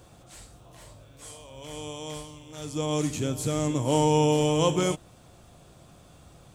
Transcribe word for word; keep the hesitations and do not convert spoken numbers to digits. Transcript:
نذار که تنها